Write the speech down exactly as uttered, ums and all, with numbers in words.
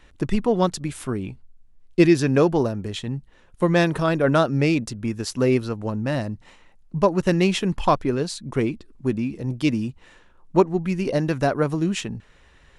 The people want to be free. It is a noble ambition, for mankind are not made to be the slaves of one man. But with a nation populous, great, witty, and giddy, what will be the end of that revolution?